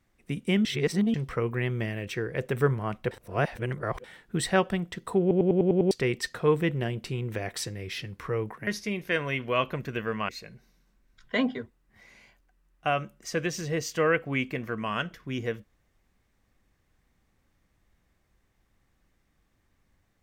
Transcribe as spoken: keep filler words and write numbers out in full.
The M C is an program manager at the Vermont Department, who's helping to coordinate the state's COVID nineteen vaccination program. Christine Finley, welcome to the Vermont. Thank you. Um, so this is a historic week in Vermont. We have